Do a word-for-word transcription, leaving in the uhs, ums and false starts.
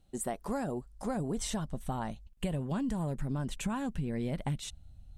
that grow, grow with Shopify. Get a one dollar per month trial period at